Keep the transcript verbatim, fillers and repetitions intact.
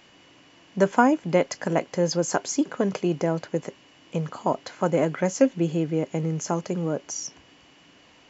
The five debt collectors were subsequently dealt with in court for their aggressive behaviour and insulting words.